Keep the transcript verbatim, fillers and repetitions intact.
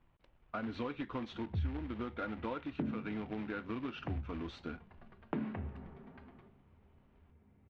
Eine solche Konstruktion bewirkt eine deutliche Verringerung der Wirbelstromverluste.